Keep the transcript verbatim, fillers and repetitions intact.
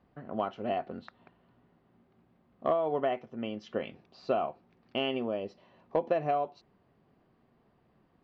and watch what happens. Oh, we're back at the main screen. So, anyways, hope that helps.